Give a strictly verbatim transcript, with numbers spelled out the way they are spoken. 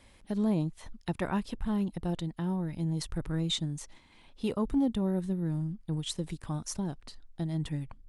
At length, after occupying about an hour in these preparations, he opened the door of the room in which the Vicomte slept, and entered.